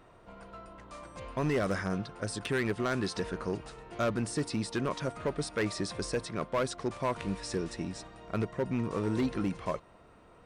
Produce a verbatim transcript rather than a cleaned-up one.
On the other hand, as securing of land is difficult, urban cities do not have proper spaces for setting up bicycle parking facilities, and the problem of illegally parked